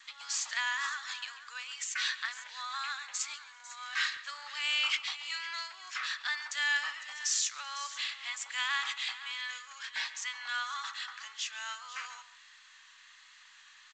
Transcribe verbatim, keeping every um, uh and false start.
Your style, your grace, I'm wanting more. The way you move under the strobe has got me losing all control.